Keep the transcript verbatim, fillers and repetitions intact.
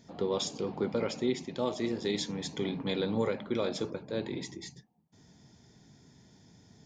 vastu, kui pärast Eesti taasiseseisvumist tulid meile noored külalisõpetajad Eestist.